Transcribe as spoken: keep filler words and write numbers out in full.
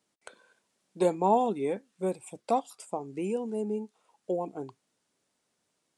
De manlju wurde fertocht fan dielnimming oan in